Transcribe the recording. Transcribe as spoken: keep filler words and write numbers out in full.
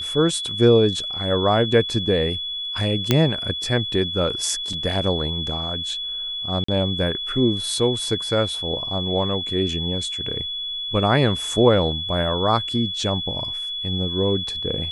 first village I arrived at today, I again attempted the skedaddling dodge on them that proved so successful on one occasion yesterday. But I am foiled by a rocky jump-off in the road today.